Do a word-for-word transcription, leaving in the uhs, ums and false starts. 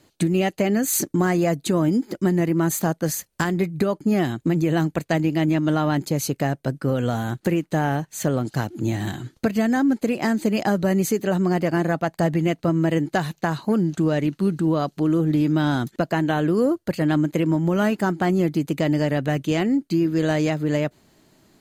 Dunia tenis, Maya Joint menerima status underdog-nya menjelang pertandingannya melawan Jessica Pegula. Berita selengkapnya. Perdana Menteri Anthony Albanese telah mengadakan rapat kabinet pemerintah tahun dua ribu dua puluh lima. Pekan lalu, Perdana Menteri memulai kampanye di tiga negara bagian di wilayah-wilayah